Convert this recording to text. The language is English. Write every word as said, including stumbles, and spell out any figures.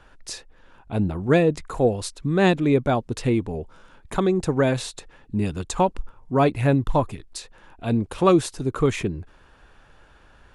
and the red coursed madly about the table, coming to rest near the top right-hand pocket and close to the cushion.